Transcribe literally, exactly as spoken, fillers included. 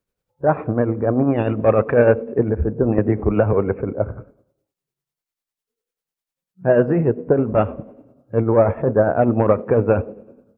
تحمل جميع البركات اللي في الدنيا دي كلها واللي في الآخرة. هذه الطلبة الواحدة المركزة